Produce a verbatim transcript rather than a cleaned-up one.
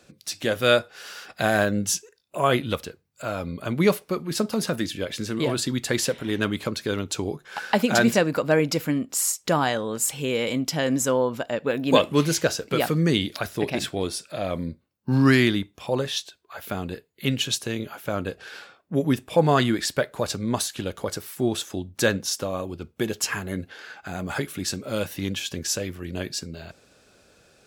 together, and I loved it. Um, and we often, but we sometimes have these reactions, and yeah. obviously we taste separately, and then we come together and talk. I think, to and, be fair, we've got very different styles here in terms of. Uh, well, you know, well, we'll discuss it. But yeah. for me, I thought okay. this was um, really polished. I found it interesting. I found it. What with Pommard, you expect quite a muscular, quite a forceful, dense style with a bit of tannin, um, hopefully some earthy, interesting, savoury notes in there.